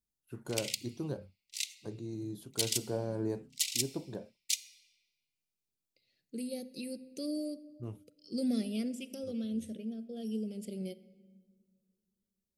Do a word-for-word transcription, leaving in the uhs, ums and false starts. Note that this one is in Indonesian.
suka itu nggak? Lagi suka-suka lihat YouTube nggak? Lihat YouTube hmm. lumayan sih Kak, lumayan sering. Aku lagi lumayan sering lihat